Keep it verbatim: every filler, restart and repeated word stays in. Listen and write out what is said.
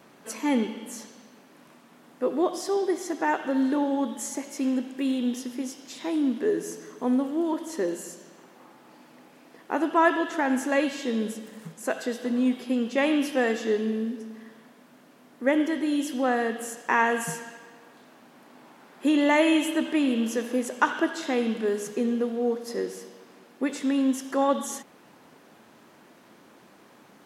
tent. But what's all this about the Lord setting the beams of his chambers on the waters? Other Bible translations, such as the New King James Version, render these words as, he lays the beams of his upper chambers in the waters, which means God's